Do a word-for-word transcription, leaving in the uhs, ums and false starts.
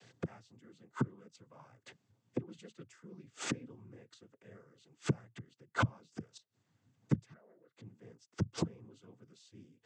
Passengers and crew had survived. It was just a truly fatal mix of errors and factors that caused this. The tower was convinced the plane was over the sea,